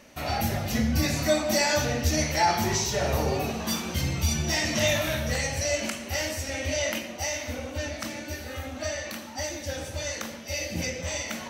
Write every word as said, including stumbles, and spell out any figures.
You just go down and check out this show. And they were dancing and singing and moving to the groove and just when it hit me,